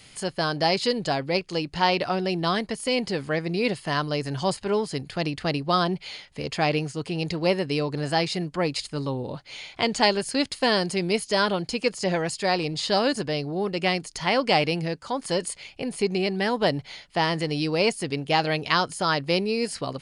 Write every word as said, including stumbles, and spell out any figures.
The foundation directly paid only nine percent of revenue to families and hospitals in twenty twenty-one. Fair Trading's looking into whether the organisation breached the law. And Taylor Swift fans who missed out on tickets to her Australian shows are being warned against tailgating her concerts in Sydney and Melbourne. Fans in the U S have been gathering outside venues while the